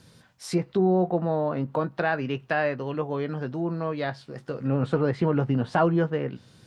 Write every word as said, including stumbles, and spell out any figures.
sí estuvo como en contra directa de todos los gobiernos de turno, ya esto, nosotros decimos los dinosaurios del,